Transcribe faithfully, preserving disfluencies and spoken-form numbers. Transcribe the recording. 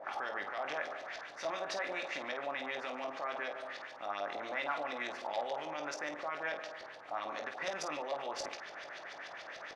for every project. Some of the techniques you may want to use on one project, uh, you may not want to use all of them on the same project. Um, it depends on the level of